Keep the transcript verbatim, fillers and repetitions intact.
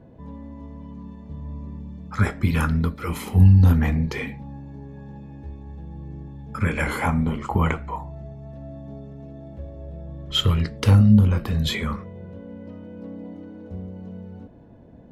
respirando profundamente, relajando el cuerpo, soltando la tensión.